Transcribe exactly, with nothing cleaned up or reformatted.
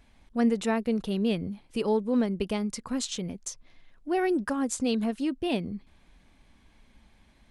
When the dragon came in, the old woman began to question it. "Where in God's name have you been?"